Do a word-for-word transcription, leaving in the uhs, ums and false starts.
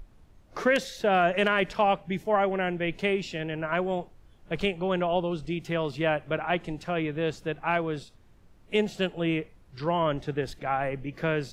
Chris uh, and I talked before I went on vacation, and I won't, I can't go into all those details yet, but I can tell you this, that I was instantly drawn to this guy because